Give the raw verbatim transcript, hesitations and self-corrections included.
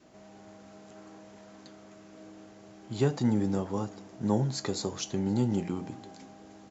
я то не виноват но он сказал что меня не любит